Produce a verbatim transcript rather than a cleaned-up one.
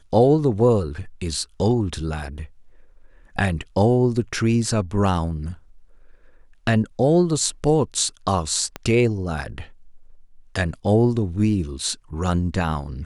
All the world is old, lad, and all the trees are brown, and all the sports are stale, lad, and all the wheels run down.